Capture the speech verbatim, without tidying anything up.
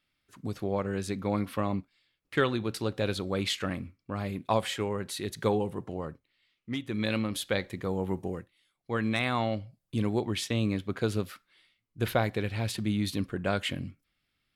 with water? Is it going from purely what's looked at as a waste stream, right? Offshore, it's it's go overboard, meet the minimum spec to go overboard. Where now, you know, what we're seeing is because of the fact that it has to be used in production,